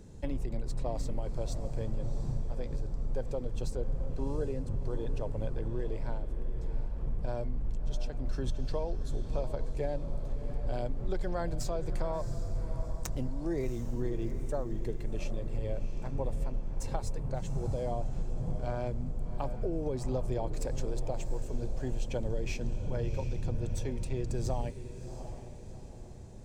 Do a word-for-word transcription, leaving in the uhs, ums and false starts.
anything in its class, in my personal opinion. I think it's a, they've done a, just a brilliant, brilliant job on it. They really have. Um, just checking cruise control, it's all perfect again. Um, looking around inside the car, in really, really very good condition in here, and what a fantastic dashboard they are. Um, I've always loved the architecture of this dashboard from the previous generation, where you got the kind of the two-tier design.